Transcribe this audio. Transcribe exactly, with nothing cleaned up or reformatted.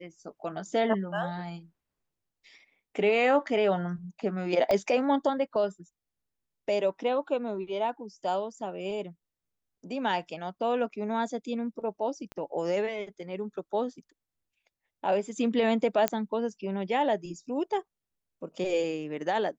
eso, conocerlo, mae. Creo, creo, ¿no? Que me hubiera, es que hay un montón de cosas, pero creo que me hubiera gustado saber, Dima, que no todo lo que uno hace tiene un propósito o debe de tener un propósito. A veces simplemente pasan cosas que uno ya las disfruta, porque, ¿verdad? Las